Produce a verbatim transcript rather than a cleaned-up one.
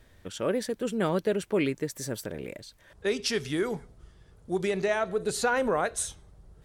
Όρισε τους νεότερους πολίτες της Αυστραλίας. Each of you will be endowed with the same rights